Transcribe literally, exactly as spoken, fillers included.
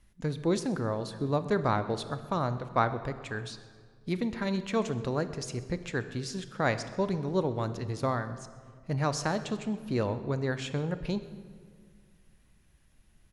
Those boys and girls who love their Bibles are fond of Bible pictures. Even tiny children delight to see a picture of Jesus Christ holding the little ones in his arms, and how sad children feel when they are shown a paint